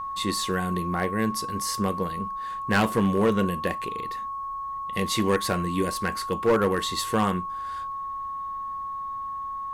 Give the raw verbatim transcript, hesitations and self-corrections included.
issues surrounding migrants and smuggling now for more than a decade. And she works on the U S Mexico border where she's from.